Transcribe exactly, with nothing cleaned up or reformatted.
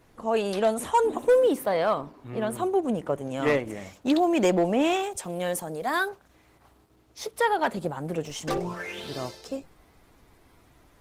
거의 이런 선, 홈이 있어요. 음. 이런 선 부분이 있거든요. 예, 예. 이 홈이 내 몸에 정렬선이랑 십자가가 되게 만들어주시는 거예요. 이렇게.